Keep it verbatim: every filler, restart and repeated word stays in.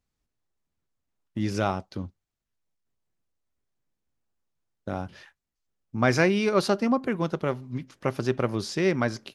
Exato. Tá. Mas aí eu só tenho uma pergunta para para fazer para você, mas que-